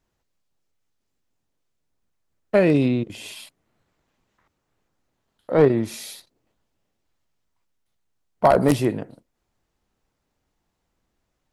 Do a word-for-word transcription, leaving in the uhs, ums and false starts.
Eis, eis, pá, imagina,